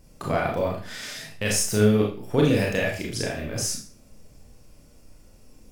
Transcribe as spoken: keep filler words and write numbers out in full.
K-ban. Ezt uh, hogy lehet elképzelni? Ez